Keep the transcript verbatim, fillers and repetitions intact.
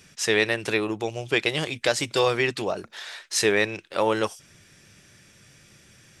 Se ven entre grupos muy pequeños y casi todo es virtual. Se ven o en los